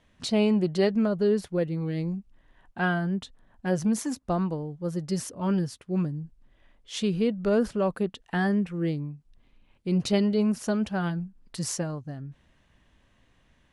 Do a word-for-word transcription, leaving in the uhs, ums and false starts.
chain the dead mother's wedding ring, and, as Missus Bumble was a dishonest woman, she hid both locket and ring, intending sometime to sell them.